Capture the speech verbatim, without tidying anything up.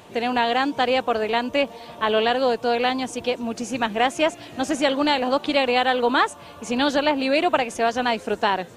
Tener una gran tarea por delante a lo largo de todo el año, así que muchísimas gracias. No sé si alguna de las dos quiere agregar algo más, y si no, yo las libero para que se vayan a disfrutar.